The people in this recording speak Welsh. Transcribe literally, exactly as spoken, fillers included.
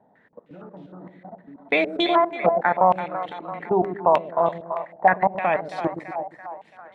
Beth yw enw ar ôl grŵp o ganolfan sydd?